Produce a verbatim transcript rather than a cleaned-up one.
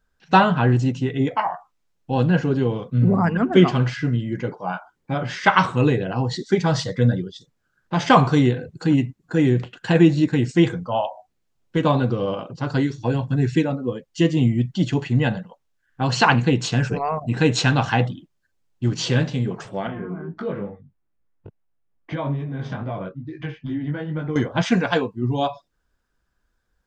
三还是 G T A 二，我那时候就哇，嗯非那么早常痴迷于这款它沙盒类的，然后写非常写真的游戏。它上可以可以可以开飞机，可以飞很高，飞到那个它可以好像可以飞到那个接近于地球平面那种。然后下你可以潜水，哇你可以潜到海底，有潜艇，有船，有有各种只要您能想到的，这这是里里面一般都有。它甚至还有，比如说